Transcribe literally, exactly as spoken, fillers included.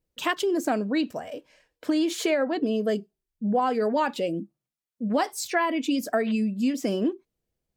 catching this on replay, please share with me, like, while you're watching, what strategies are you using